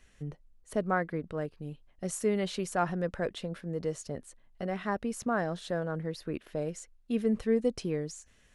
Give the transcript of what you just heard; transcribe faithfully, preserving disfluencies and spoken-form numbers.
said Marguerite Blakeney, as soon as she saw him approaching from the distance, and a happy smile shone on her sweet face, even through the tears.